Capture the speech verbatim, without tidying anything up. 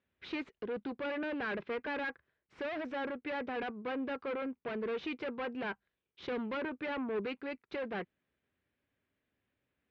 तशेंच ऋतुपर्ण लाडफेकाराक स हजार रुपया धाडप बंद करून पंद्रशींचे बदला शंबर रुपया मोबिक्विकचेर धाड.